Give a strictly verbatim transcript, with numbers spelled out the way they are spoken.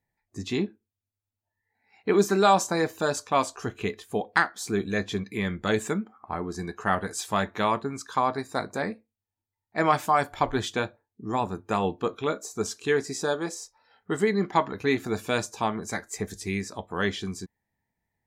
Did you? It was the last day of first-class cricket for absolute legend Ian Botham. I was in the crowd at Sophia Gardens, Cardiff that day. M I five published a rather dull booklet to the security service, revealing publicly for the first time its activities, operations